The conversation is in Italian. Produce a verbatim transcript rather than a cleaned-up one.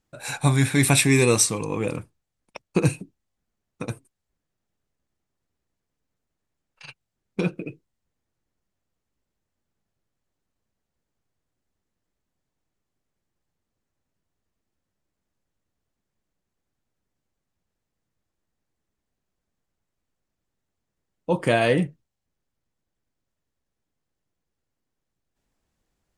Ma Mi, mi faccio vedere da solo, va bene. Ok.